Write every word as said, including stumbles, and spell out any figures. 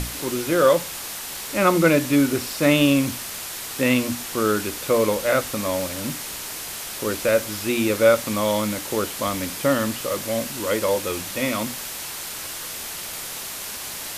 equal to zero. And I'm going to do the same thing for the total ethanol in. Of course, that's Z of ethanol in the corresponding terms, so I won't write all those down.